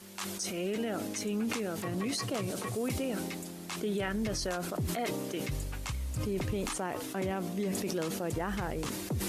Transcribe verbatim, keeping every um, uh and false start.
Tale og tænke og være nysgerrig og få gode idéer. Det er hjernen, der sørger for alt det. Det er pænt sejt, og jeg er virkelig glad for, at jeg har en.